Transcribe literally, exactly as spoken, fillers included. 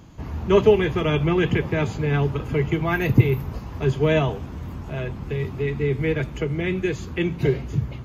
not only for our military personnel but for humanity as well. Uh, they, they, they've made a tremendous input